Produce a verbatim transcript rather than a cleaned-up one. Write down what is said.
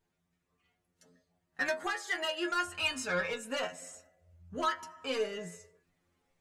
And the question that you must answer is this: what is